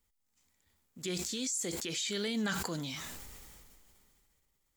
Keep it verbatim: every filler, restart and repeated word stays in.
Děti se těšily na koně.